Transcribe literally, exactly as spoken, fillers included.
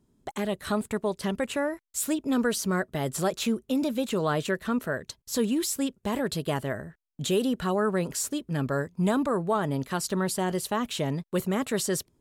At a comfortable temperature, Sleep Number Smart Beds let you individualize your comfort so you sleep better together. J D Power ranks Sleep Number number one in customer satisfaction with mattresses